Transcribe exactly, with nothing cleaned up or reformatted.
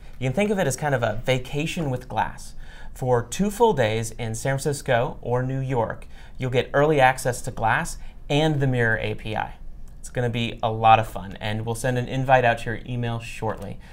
You can think of it as kind of a vacation with glass. For two full days in San Francisco or New York, you'll get early access to Glass and the Mirror A P I. It's going to be a lot of fun, and we'll send an invite out to your email shortly.